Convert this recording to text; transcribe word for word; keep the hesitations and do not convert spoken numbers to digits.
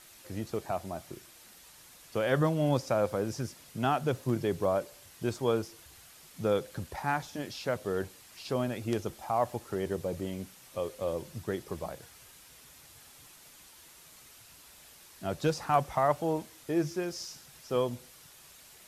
because you took half of my food. So everyone was satisfied. This is not the food they brought. This was the compassionate shepherd showing that he is a powerful creator by being a, a great provider. Now, just how powerful is this? So